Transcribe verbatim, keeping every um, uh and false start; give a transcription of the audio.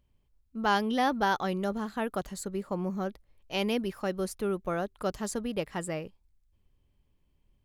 বাংলা বা অন্য ভাষাৰ কথাছবিসমূহত এনে বিষয়বস্তুৰ ওপৰত কথাছবি দেখা যায়